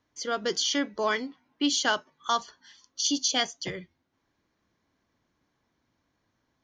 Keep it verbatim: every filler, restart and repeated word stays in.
Robert Sherborne, Bishop of Chichester.